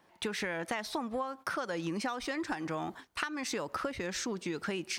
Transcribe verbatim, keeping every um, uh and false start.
就是在颂钵课的营销宣传中，他们是有科学数据可以